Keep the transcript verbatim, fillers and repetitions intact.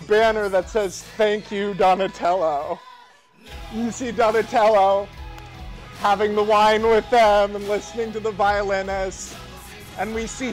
banner that says, "Thank you, Donatello." You see Donatello having the wine with them and listening to the violinist, and we see